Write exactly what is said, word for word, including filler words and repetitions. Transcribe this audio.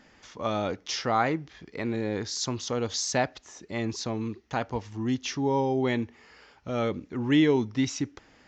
uh, tribe and uh, some sort of sept and some type of ritual and uh, real discipline